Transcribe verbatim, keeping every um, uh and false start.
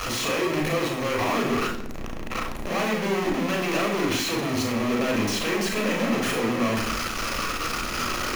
say because of their hard work. Why do many other cities in the United States get ahead of Philadelphia?